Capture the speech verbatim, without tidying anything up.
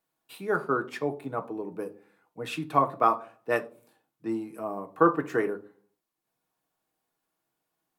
hear her choking up a little bit when she talked about that the uh, perpetrator